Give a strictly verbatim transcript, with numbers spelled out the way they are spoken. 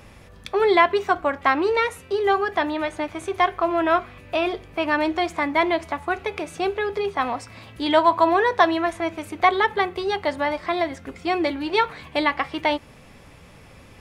un lápiz o portaminas y luego también vais a necesitar, como no, el pegamento instantáneo extra fuerte que siempre utilizamos. Y luego, como no, también vais a necesitar la plantilla que os voy a dejar en la descripción del vídeo, en la cajita.